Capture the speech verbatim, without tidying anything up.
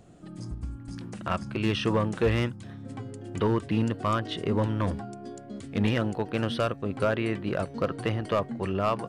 आपके लिए शुभ अंक हैं दो, तीन, पाँच एवं नौ। इन्हीं अंकों के अनुसार कोई कार्य यदि आप करते हैं तो आपको लाभ